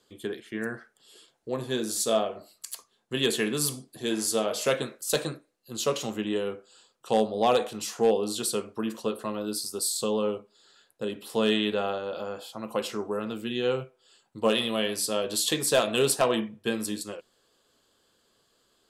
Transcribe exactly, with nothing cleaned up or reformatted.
Get it here. One of his uh, videos here. This is his uh, second second instructional video called Melodic Control. This is just a brief clip from it. This is the solo that he played. Uh, uh, I'm not quite sure where in the video, but anyways, uh, just check this out. Notice how he bends these notes.